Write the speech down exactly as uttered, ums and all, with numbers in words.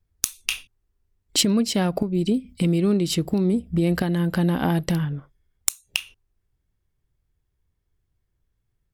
Kimu kyakubiri emirundi kikumi byenkanankana ataano.